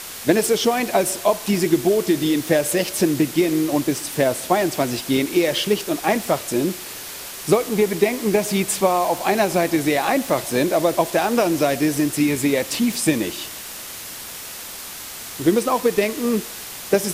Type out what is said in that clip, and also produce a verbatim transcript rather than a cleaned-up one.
Wenn es so scheint, als ob diese Gebote, die in Vers sechzehn beginnen und bis Vers zweiundzwanzig gehen, eher schlicht und einfach sind, sollten wir bedenken, dass sie zwar auf einer Seite sehr einfach sind, aber auf der anderen Seite sind sie sehr tiefsinnig. Und wir müssen auch bedenken, dass es